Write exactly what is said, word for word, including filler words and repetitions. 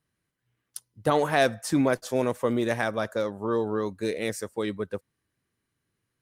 don't have too much on them for me to have like a real, real good answer for you. But the